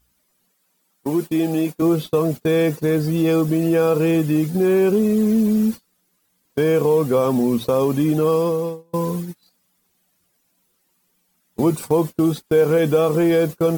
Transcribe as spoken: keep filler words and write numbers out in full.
ut imicus sancte ecclesiae ubiniare digneris, te rogamus audi nos. Ut fructus terre dari et